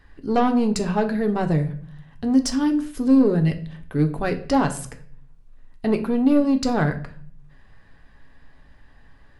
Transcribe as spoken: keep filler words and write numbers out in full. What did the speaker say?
longing to hug her mother, and the time flew, and it grew quite dusk, and it grew nearly dark.